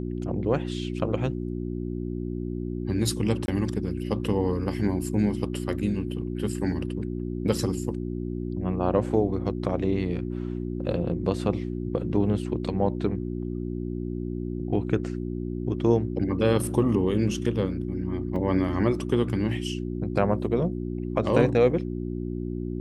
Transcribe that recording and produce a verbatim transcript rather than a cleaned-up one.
مش عامله وحش، مش عامله حلو. الناس كلها بتعمله كده، بتحطه لحمة مفرومة وتحطه في عجين وت- وتفرم على طول، دخل الفرن. انا اللي اعرفه بيحط عليه آه، بصل، بقدونس وطماطم وكده وتوم. طب ما ده في كله، ايه المشكلة؟ ما- هو انا عملته كده كان وحش. انت عملته كده؟ حطيت عليه اه. توابل؟